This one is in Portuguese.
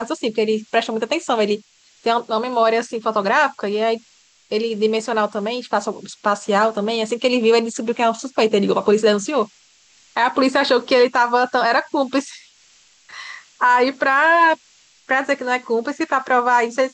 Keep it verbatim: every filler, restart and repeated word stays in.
assim, porque ele presta muita atenção, ele tem uma, uma memória, assim, fotográfica, e aí ele dimensional também, espaço, espacial também, assim que ele viu, ele descobriu quem é o suspeito, ele ligou pra polícia e denunciou. Aí a polícia achou que ele tava, tão- era cúmplice. Aí, pra, pra dizer que não é cúmplice, pra provar isso, eles